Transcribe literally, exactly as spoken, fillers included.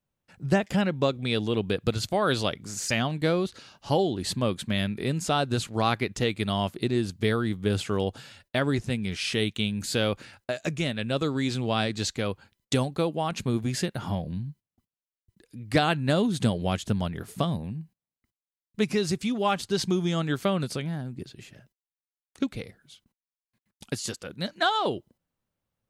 That kind of bugged me a little bit, but as far as like sound goes, holy smokes, man. Inside this rocket taking off, it is very visceral. Everything is shaking. So again, another reason why I just go, don't go watch movies at home. God knows don't watch them on your phone. Because if you watch this movie on your phone, it's like, eh, who gives a shit? Who cares? It's just a, no.